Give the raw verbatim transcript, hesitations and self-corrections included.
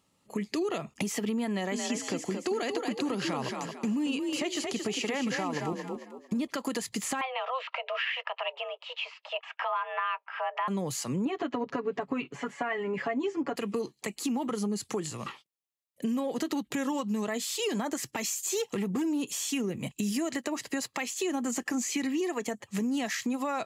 Культура и современная российская культура – это культура жалоб. Мы всячески поощряем жалобу. Нет какой-то специальной русской души, которая генетически склонна к доносам. Нет, это вот как бы такой социальный механизм, который был таким образом использован. Но вот эту вот природную Россию надо спасти любыми силами. Ее для того, чтобы ее спасти, ее надо законсервировать от внешнего